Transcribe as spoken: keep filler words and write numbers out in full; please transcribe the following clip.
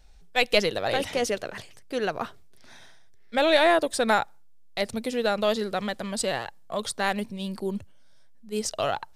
Kaikkea siltä väliltä. Kaikkea siltä väliltä, kyllä vaan. Meillä oli ajatuksena, että me kysytään toisiltamme tämmöisiä, onko tää nyt niin kuin this or